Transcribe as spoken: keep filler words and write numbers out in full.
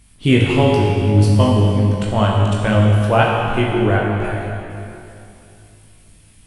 He had halted and he was fumbling in the twine which bound the flat, paper-wrapped packet.